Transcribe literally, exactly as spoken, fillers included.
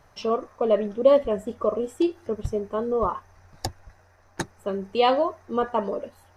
York con la pintura de Francisco Ricci representando a Santiago Matamoros.